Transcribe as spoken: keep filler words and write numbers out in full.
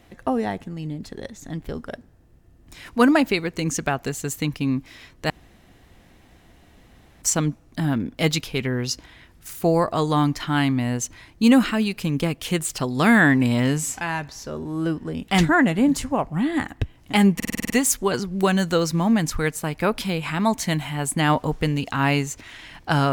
like, oh yeah, I can lean into this and feel good. One of my favorite things about this is thinking that some um, educators for a long time is, you know, how you can get kids to learn is absolutely and turn it into a rap. And th- this was one of those moments where it's like, okay, Hamilton has now opened the eyes of